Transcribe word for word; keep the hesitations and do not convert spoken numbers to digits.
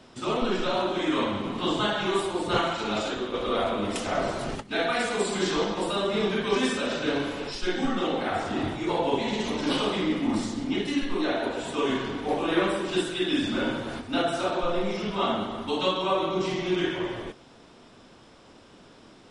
Zdolność do autoironii to znak rozpoznawczy naszego doktoratu wskazu. Jak Państwo słyszą, postanowiłem wykorzystać tę szczególną okazję i opowiedzieć o Krzysztofie Mikulskim nie tylko jako historyku pochlającym się spietyzmem nad zachowanymi źródłami, bo to byłaby godzinny wykład.